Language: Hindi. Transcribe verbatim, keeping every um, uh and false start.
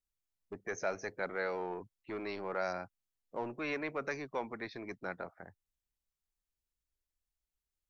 इतने साल से कर रहे हो, क्यों नहीं हो रहा। और उनको ये नहीं पता कि कंपटीशन कितना टफ है।